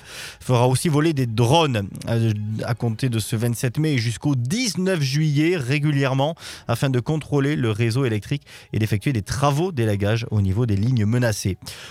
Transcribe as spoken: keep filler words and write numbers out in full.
fera aussi voler des drones à compter de ce vingt-sept mai jusqu'au dix-neuf juillet régulièrement afin de contrôler le réseau électrique et d'effectuer des travaux d'élagage au niveau des lignes menacées.